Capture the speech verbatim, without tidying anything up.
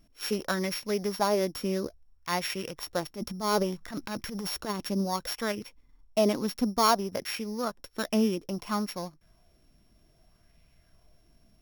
She earnestly desired to, as she expressed it to Bobby, come up to the scratch and walk straight, and it was to Bobby that she looked for aid and counsel.